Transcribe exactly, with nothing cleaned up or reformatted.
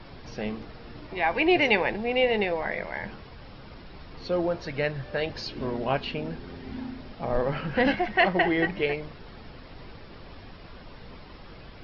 Same. Yeah, we need a new one. We need a new WarioWare. So once again, thanks for watching our, our weird game.